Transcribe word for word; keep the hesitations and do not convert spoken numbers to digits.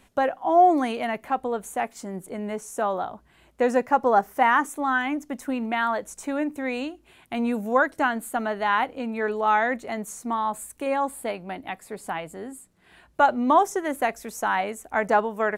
but only in a couple of sections in this solo. There's a couple of fast lines between mallets two and three, and you've worked on some of that in your large and small scale segment exercises. But most of this exercise are double vertical